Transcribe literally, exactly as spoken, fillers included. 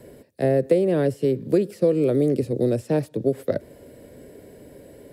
Teine asi võiks olla mingisugune säästupuhver.